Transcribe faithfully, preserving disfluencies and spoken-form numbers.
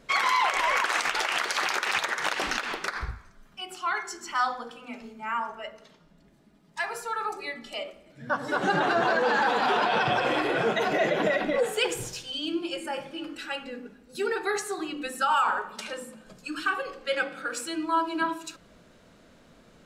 It's hard to tell looking at me now, but I was sort of a weird kid. sixteen is, I think, kind of universally bizarre because you haven't been a person long enough to